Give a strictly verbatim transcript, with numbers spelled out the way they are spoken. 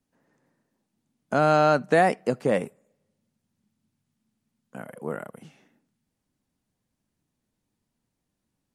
Uh, that, okay. All right, where are we?